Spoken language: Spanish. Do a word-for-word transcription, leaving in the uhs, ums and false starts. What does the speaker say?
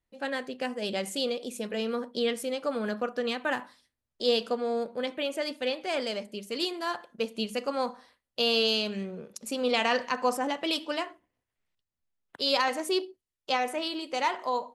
fanáticas de ir al cine y siempre vimos ir al cine como una oportunidad para, eh, como una experiencia diferente de vestirse linda, vestirse como eh, similar a, a cosas de la película y a veces sí, y a veces ir literal o